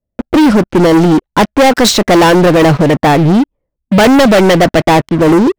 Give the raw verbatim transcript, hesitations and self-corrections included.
ರಾತ್ರಿ ಹೊತ್ತಿನಲ್ಲಿ ಅತ್ಯಾಕರ್ಷಕ ಲಾಂದ್ರಗಳ ಹೊರತಾಗಿ ಬಣ್ಣ ಬಣ್ಣದ ಪಟಾಕಿಗಳು